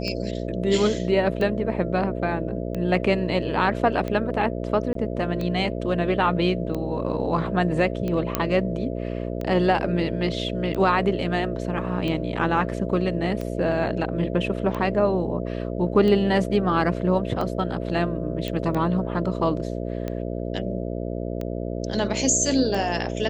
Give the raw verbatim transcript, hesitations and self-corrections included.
دي بص دي افلام دي بحبها فعلا، لكن ال- عارفه الافلام بتاعت فتره الثمانينات ونبيل عبيد و... واحمد زكي والحاجات دي، آه، لا م... مش م... وعادل امام بصراحه، يعني على عكس كل الناس، آه، لا مش بشوف له حاجه، و... وكل الناس دي ما اعرف لهمش اصلا افلام، مش متابعه لهم حاجه خالص. انا بحس الافلام